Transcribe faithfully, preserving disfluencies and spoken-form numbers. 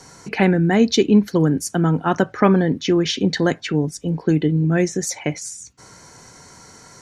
He became a major influence among other prominent Jewish intellectuals, including Moses Hess.